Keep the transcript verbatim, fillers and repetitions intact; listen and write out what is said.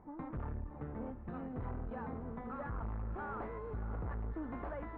Yeah, yeah, uh. Choose a place